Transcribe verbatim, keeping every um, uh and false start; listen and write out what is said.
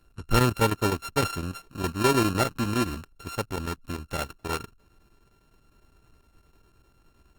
the parenthetical expressions would really not be needed to supplement the emphatic word.